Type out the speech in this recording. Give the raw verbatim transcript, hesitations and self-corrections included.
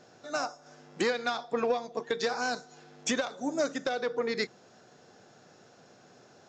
nak. Dia nak peluang pekerjaan. Tidak guna kita ada pendidikan.